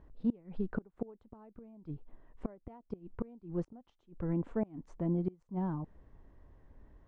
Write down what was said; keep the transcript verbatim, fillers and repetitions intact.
Here he could afford to buy brandy, for at that date brandy was much cheaper in France than it is now.